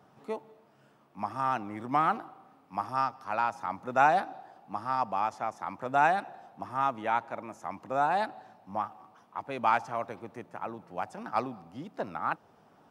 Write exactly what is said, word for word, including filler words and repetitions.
මහා නිර්මාණ, මහා කලා සම්ප්‍රදායන්, මහා භාෂා සම්ප්‍රදායන්, මහා ව්‍යාකරණ සම්ප්‍රදායන්, අපේ භාෂාවට එකතු වෙච්ච අලුත් වචන, අලුත් ගීත, නාට්‍ය